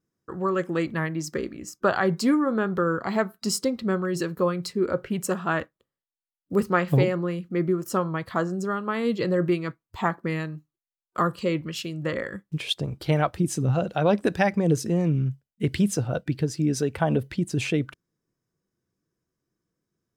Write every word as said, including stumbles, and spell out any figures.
were like late nineties babies. But I do remember, I have distinct memories of going to a Pizza Hut with my family, oh. maybe with some of my cousins around my age, and there being a Pac-Man arcade machine there. Interesting. Cannot Pizza the Hut. I like that Pac-Man is in a Pizza Hut because he is a kind of pizza-shaped